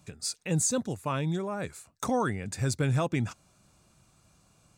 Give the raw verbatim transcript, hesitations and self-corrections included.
and simplifying your life. Corient has been helping